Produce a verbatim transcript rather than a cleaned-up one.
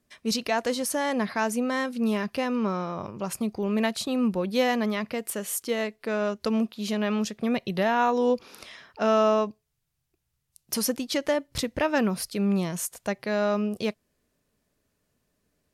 Vy říkáte, že se nacházíme v nějakém vlastně kulminačním bodě, na nějaké cestě k tomu kýženému, řekněme, ideálu. Co se týče té připravenosti měst, tak jak